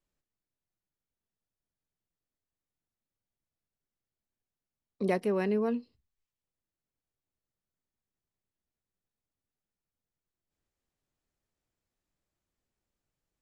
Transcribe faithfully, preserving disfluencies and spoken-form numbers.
Ya que bueno, igual.